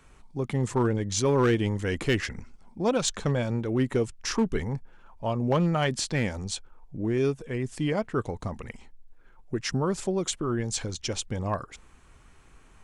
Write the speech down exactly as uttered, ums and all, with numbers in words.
Looking for an exhilarating vacation? Let us commend a week of trooping on one-night stands with a theatrical company, which mirthful experience has just been ours.